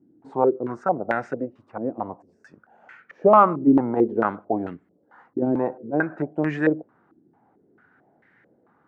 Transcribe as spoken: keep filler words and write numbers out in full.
olarak anılsam da ben size bir hikaye anlatıcısıyım. Şu an benim mecram oyun. Yani ben teknolojileri